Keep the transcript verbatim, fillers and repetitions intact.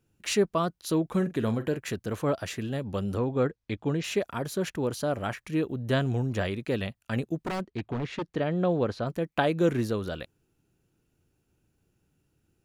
एकशे पांच चौखण किलोमीटर क्षेत्रफळ आशिल्लें बंधवगड एकुणीसशें आडसश्ट वर्सा राश्ट्रीय उद्यान म्हूण जाहीर केलें आनी उपरांत एकुणीसशें त्र्याण्णव वर्सा तें टायगर रिझर्व्ह जालें.